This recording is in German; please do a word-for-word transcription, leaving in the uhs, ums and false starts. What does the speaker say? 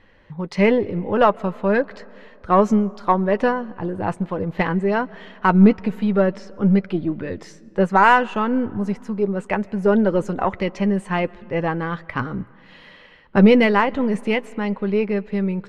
Hotel im Urlaub verfolgt, draußen Traumwetter, alle saßen vor dem Fernseher, haben mitgefiebert und mitgejubelt. Das war schon, muss ich zugeben, was ganz Besonderes und auch der Tennis-Hype, der danach kam. Bei mir in der Leitung ist jetzt mein Kollege Pirmin